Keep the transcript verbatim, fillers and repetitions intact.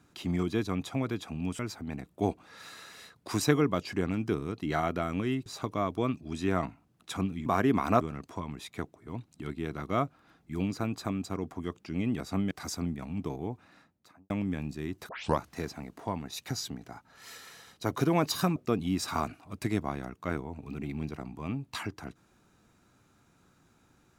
김효재 전 청와대 정무수석을 사면했고 구색을 맞추려는 듯 야당의 서가번, 우재향 전 의원 말이 많아 의원을 포함을 시켰고요. 여기에다가 용산 참사로 복역 중인 여섯 명, 다섯 명도 자격 면제의 특수화 대상에 포함을 시켰습니다. 자, 그동안 참았던 이 사안 어떻게 봐야 할까요? 오늘 이 문제를 한번 탈탈